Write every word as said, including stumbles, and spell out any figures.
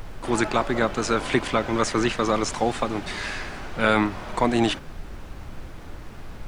Große Klappe gehabt, dass er Flickflack und was weiß ich, was er alles drauf hat. Und ähm, konnte ich nicht